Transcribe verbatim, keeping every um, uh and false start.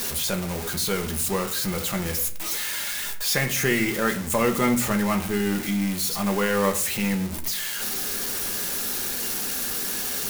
of seminal conservative works in the twentieth century. Eric Voegelin, for anyone who is unaware of him,